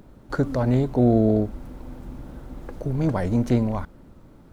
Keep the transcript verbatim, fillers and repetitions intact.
คือตอนนี้กูกูไม่ไหวจริงๆว่ะ